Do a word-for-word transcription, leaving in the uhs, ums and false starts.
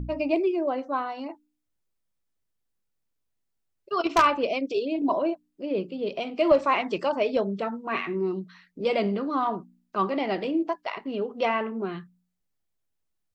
cái cái dính cái wifi á. Cái wifi thì em chỉ mỗi cái gì cái gì em cái wifi em chỉ có thể dùng trong mạng ừ, gia đình đúng không, còn cái này là đến tất cả nhiều quốc gia luôn mà.